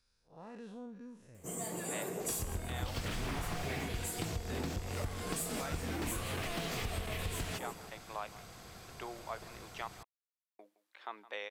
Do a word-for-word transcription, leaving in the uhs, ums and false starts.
I just want to do jump, like the door open, it'll jump, come back.